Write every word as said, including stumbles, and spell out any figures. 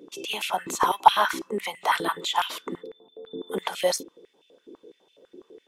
dir von zauberhaften Winterlandschaften und du wirst